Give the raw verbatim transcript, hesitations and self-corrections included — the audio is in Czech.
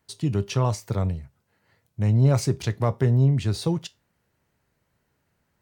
do čela strany. Není asi překvapením, že současně